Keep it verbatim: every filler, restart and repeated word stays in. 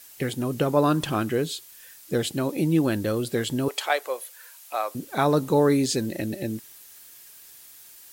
There's no double entendres. There's no innuendos. There's no type of uh, allegories and, and, and